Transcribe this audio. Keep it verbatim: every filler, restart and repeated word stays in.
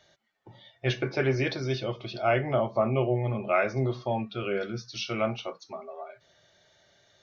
Er spezialisierte sich auf durch eigene auf Wanderungen und Reisen geformte realistische Landschaftsmalerei.